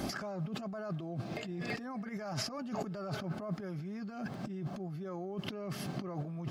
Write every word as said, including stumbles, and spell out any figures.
os casos do trabalhador, que tem a obrigação de cuidar da sua própria vida e, por via outra, por algum motivo,